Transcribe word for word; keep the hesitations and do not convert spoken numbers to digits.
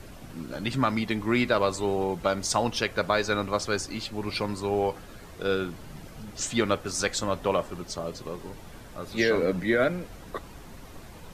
nicht mal Meet and Greet, aber so beim Soundcheck dabei sein und was weiß ich, wo du schon so äh, vierhundert bis sechshundert Dollar für bezahlst oder so. Also Hier, äh, Björn,